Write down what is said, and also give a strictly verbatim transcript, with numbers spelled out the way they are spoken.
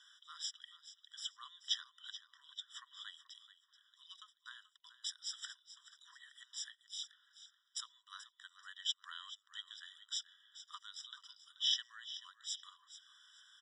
Lastly, this rum chaplet brought from Haiti a lot of bad boxes filled with queer insects, some black and reddish brown big as eggs, others little and shimmering white specks.